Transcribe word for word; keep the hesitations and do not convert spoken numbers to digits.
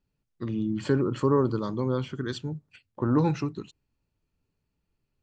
الفير- الفورورد اللي عندهم ده مش فاكر اسمه، كلهم شوترز.